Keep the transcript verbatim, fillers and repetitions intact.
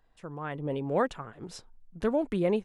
to remind him any more times, there won't be anything